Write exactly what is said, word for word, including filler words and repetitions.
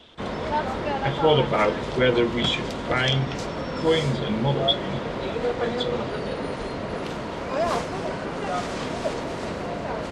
I thought about whether we should find coins and models.